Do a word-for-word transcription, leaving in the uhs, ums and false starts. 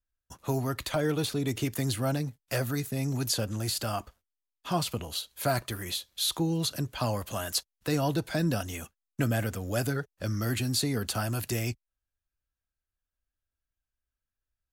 who work tirelessly to keep things running, everything would suddenly stop. Hospitals, factories, schools, and power plants, they all depend on you. No matter the weather, emergency, or time of day,